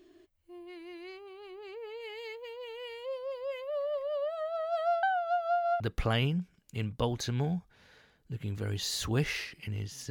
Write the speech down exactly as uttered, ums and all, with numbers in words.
The Plane in Baltimore, looking very swish in his